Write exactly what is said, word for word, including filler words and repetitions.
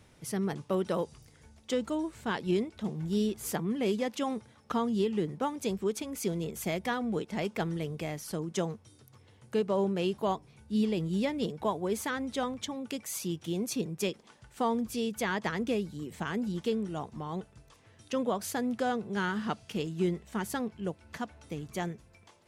新聞報導，最高法院同意審理一宗抗議聯邦政府青少年社交媒體禁令嘅訴訟。據報，美國二零二一年國會山莊衝擊事件前夕放置炸彈嘅疑犯已經落網。中國新疆阿合奇縣發生六級地震。